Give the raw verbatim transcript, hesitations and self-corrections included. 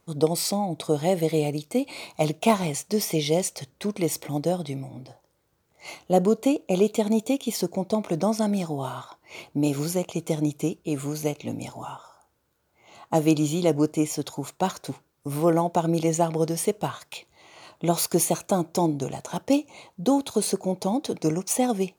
Dansant entre rêve et réalité, elle caresse de ses gestes toutes les splendeurs du monde. La beauté est l'éternité qui se contemple dans un miroir, mais vous êtes l'éternité et vous êtes le miroir. À Vélizy, la beauté se trouve partout, volant parmi les arbres de ses parcs. Lorsque certains tentent de l'attraper, d'autres se contentent de l'observer.